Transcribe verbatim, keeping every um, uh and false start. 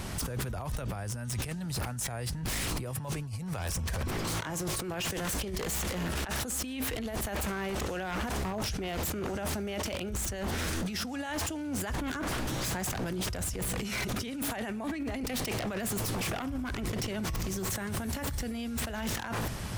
Netzwerk wird auch dabei sein. Sie kennen nämlich Anzeichen, die auf Mobbing hinweisen können. Also zum Beispiel das Kind ist äh, aggressiv in letzter Zeit oder hat Bauchschmerzen oder vermehrte Ängste. Die Schulleistungen sacken ab. Das heißt aber nicht, dass jetzt in jedem Fall ein Mobbing dahinter steckt, aber das ist zum Beispiel auch nochmal ein Kriterium. Die sozialen Kontakte nehmen vielleicht ab.